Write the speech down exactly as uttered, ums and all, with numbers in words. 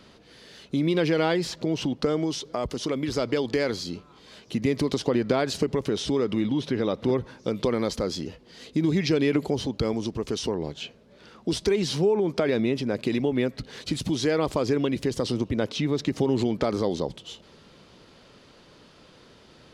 Em Minas Gerais, consultamos a professora Mirzabel Derzi, que, dentre outras qualidades, foi professora do ilustre relator Antônio Anastasia. E no Rio de Janeiro, consultamos o professor Lodge. Os três, voluntariamente, naquele momento, se dispuseram a fazer manifestações opinativas que foram juntadas aos autos.